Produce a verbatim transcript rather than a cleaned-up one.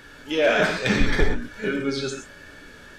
Yeah, it was just